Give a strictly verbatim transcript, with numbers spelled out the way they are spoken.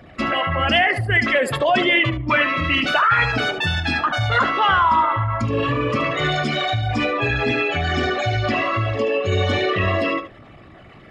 Pero parece que estoy en buen titán.